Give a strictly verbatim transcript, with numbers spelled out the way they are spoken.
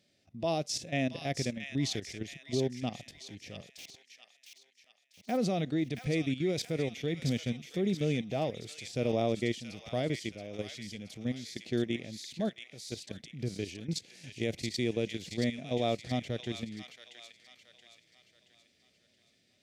Bots and academic researchers will not be charged. Amazon agreed to pay the U S Federal Trade Commission thirty million dollars to settle allegations of privacy violations in its Ring Security and Smart Assistant divisions. The F T C alleges Ring allowed contractors in Ukraine